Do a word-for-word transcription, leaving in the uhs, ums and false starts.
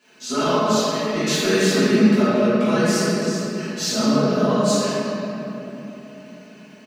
Some, especially in public places, some adults